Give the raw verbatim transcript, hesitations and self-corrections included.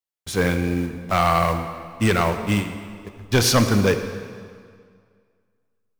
and um, you know, he, just something that